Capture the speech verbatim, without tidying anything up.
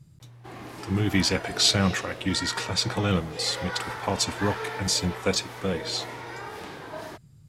The movie's epic soundtrack uses classical elements mixed with parts of rock and synthetic bass.